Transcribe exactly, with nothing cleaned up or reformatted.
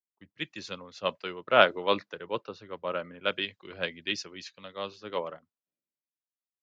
kuid Briti sõnul saab ta juba praegu Valtteri Bottasega paremini läbi kui ühegi teise võistkonnakaaslasega varem.